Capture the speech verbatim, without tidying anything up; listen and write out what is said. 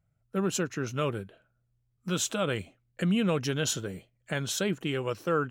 The researchers noted, the study, immunogenicity, and safety of a third